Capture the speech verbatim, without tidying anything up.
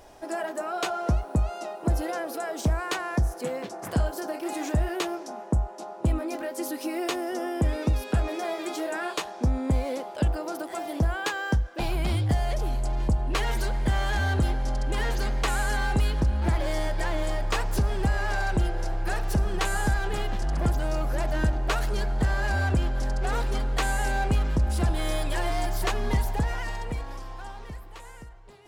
городов, мы теряем свое счастье, стало все таки чужим, мимо не пройти сухим. Вспоминаем вечерами, только воздух пахнет нами. Эй, между нами, между нами пролетает как цунами, как цунами. Воздух этот пахнет нами, пахнет нами. Все меняется местами.